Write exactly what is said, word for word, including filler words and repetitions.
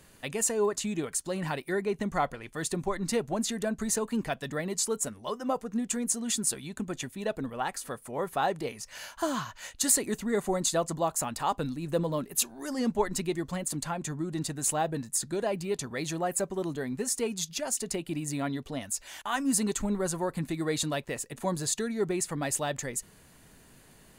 I guess I owe it to you to explain how to irrigate them properly. First important tip, once you're done pre-soaking, cut the drainage slits and load them up with nutrient solutions so you can put your feet up and relax for four or five days. Ah, just set your three or four inch Delta blocks on top and leave them alone. It's really important to give your plants some time to root into the slab, and it's a good idea to raise your lights up a little during this stage just to take it easy on your plants. I'm using a twin reservoir configuration like this. It forms a sturdier base for my slab trays.